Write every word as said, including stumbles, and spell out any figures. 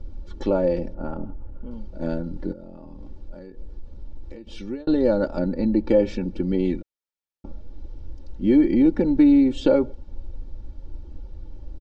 clay, uh, mm. and uh, I, it's really a, an indication to me that you you can be so